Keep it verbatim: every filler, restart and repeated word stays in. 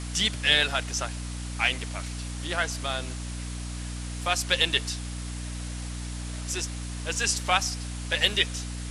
DeepL hat gesagt, eingepackt. Wie heißt man? Fast beendet. Es ist, es ist fast beendet.